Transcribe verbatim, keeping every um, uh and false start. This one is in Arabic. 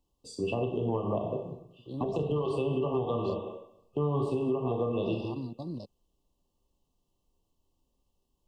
بس مش عارف ايه هو المقلب. حتى اتنين وتسعين بيروح مجامله اتنين وتسعين بيروح مجامله دي. مجاملة